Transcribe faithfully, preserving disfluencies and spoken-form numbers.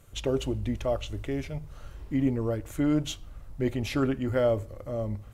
It starts with detoxification, eating the right foods, making sure that you have um,